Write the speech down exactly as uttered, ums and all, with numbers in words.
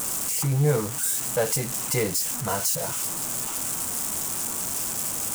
She knew that it did matter.